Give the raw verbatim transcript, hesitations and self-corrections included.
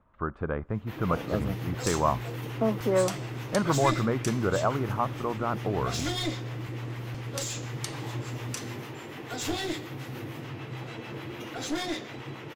for today. Thank you so much, Penny. You stay well. Thank you. And for more information, go to elliott hospital dot org. That's me. That's me. That's me.